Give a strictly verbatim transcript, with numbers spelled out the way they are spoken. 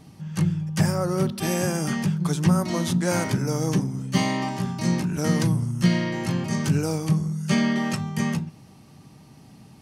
Out of town, cause mama's got low, low, low.